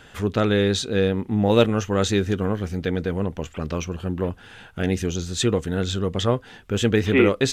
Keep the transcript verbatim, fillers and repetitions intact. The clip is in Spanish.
frutales eh, modernos, por así decirlo, ¿no? Recientemente, bueno, pues plantados, por ejemplo, a inicios de este siglo, a finales del siglo pasado, pero siempre dice, sí. pero es